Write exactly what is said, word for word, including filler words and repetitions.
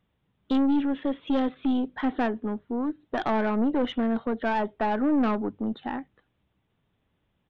این ویروس سیاسی پس از نفوذ به آرامی دشمن خود را از درون نابود می‌کرد.